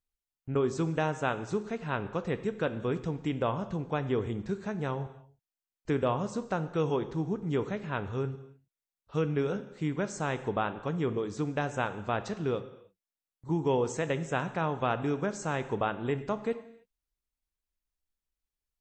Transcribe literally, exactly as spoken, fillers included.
Nội dung đa dạng giúp khách hàng có thể tiếp cận với thông tin đó thông qua nhiều hình thức khác nhau. Từ đó giúp tăng cơ hội thu hút nhiều khách hàng hơn. Hơn nữa, khi website của bạn có nhiều nội dung đa dạng và chất lượng, Google sẽ đánh giá cao và đưa website của bạn lên top kết